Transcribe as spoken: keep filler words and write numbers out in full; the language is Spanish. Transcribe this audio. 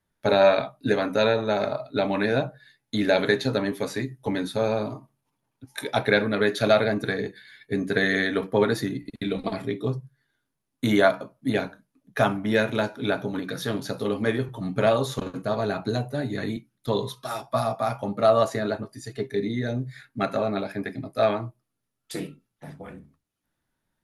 para levantar la, la moneda, y la brecha también fue así. Comenzó a, a crear una brecha larga entre, entre los pobres y, y los más ricos, y a, y a cambiar la, la comunicación. O sea, todos los medios comprados soltaban la plata y ahí todos, pa, pa, pa, comprados, hacían las noticias que querían, mataban a la gente que mataban. Sí, tal cual.